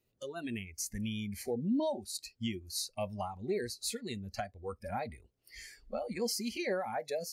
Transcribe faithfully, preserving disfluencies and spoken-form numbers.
eliminates the need for most use of lavaliers, certainly in the type of work that I do. Well, you'll see here, I just